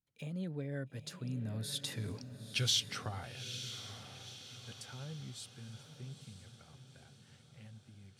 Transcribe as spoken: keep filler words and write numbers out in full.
Anywhere between those two. Just try it. The time you spend thinking about that and the